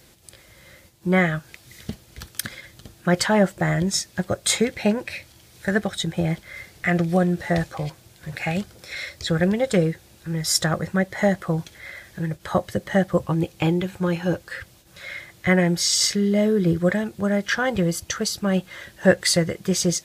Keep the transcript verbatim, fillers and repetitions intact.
Now, my tie-off bands, I've got two pink for the bottom here and one purple, okay? So what I'm going to do, I'm going to start with my purple. I'm going to pop the purple on the end of my hook, and I'm slowly, what I what I try and do is twist my hook so that this is